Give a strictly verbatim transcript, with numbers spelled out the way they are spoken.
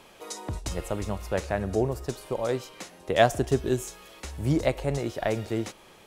Jetzt habe ich noch zwei kleine Bonustipps für euch. Der erste Tipp ist, wie erkenne ich eigentlich,